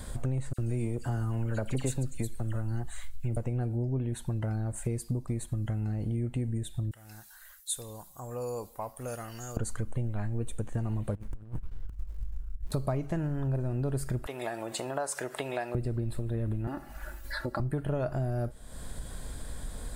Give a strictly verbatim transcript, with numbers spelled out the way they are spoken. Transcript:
Companies வந்து அவங்களோட applications use பண்ணுறாங்க. நீங்கள் பார்த்திங்கன்னா கூகுள் யூஸ் பண்ணுறாங்க, ஃபேஸ்புக் யூஸ் பண்ணுறாங்க, யூடியூப் யூஸ் பண்ணுறாங்க. ஸோ அவ்வளோ பாப்புலரான ஒரு ஸ்கிரிப்டிங் லாங்குவேஜ் பற்றி தான் நம்ம படிக்கணும். ஸோ பைத்தன்ங்கிறது வந்து ஒரு ஸ்கிரிப்டிங் லாங்குவேஜ். என்னடா ஸ்கிரிப்டிங் லாங்குவேஜ் அப்படின்னு சொல்கிறீங்க அப்படின்னா, ஸோ கம்ப்யூட்டர்